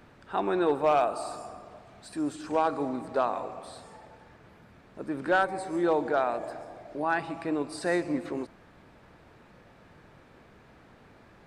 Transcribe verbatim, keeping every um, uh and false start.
How many of us still struggle with doubts? That if God is real God, why He cannot save me from